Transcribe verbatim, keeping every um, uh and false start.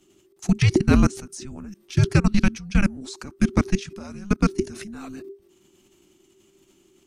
Fuggiti dalla stazione, cercano di raggiungere Mosca per partecipare alla partita finale.